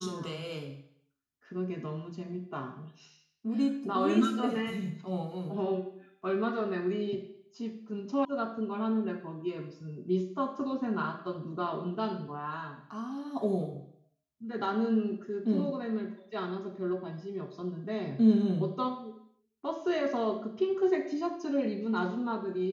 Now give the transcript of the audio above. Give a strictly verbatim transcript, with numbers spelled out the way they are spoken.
인데 그러게 너무 재밌다. 우리 나 우리 얼마 전에 네네. 어어. 어 얼마 전에 우리 집 근처 같은 걸 하는데 거기에 무슨 미스터 트롯에 나왔던 누가 온다는 거야. 아 어. 근데 나는 그 응. 프로그램을 보지 않아서 별로 관심이 없었는데 음음. 어떤 버스에서 그 핑크색 티셔츠를 입은 아줌마들이